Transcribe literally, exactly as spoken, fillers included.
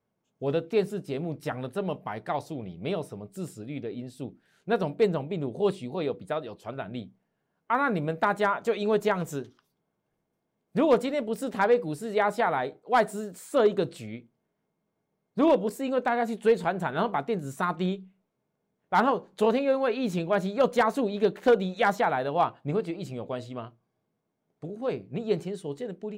我的电视节目讲了这么白，告诉你没有什么致死率的因素，那种变种病毒或许会有比较有传染力啊。那你们大家就因为这样子，如果今天不是台北股市压下来，外资设一个局，如果不是因为大家去追传产，然后把电子杀低，然后昨天又因为疫情关系又加速一个特地压下来的话，你会觉得疫情有关系吗？不会，你眼前所见的不一定